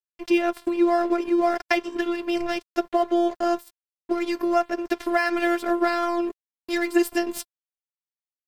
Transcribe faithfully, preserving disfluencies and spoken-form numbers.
idea of who you are, what you are. I literally mean like the bubble of where you grew up and the parameters around your existence.